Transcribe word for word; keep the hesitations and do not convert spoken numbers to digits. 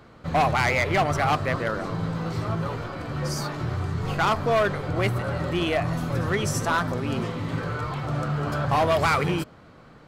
Oh wow, yeah, he almost got up there. There we go. Chalkboard with the three stock lead. Although wow, he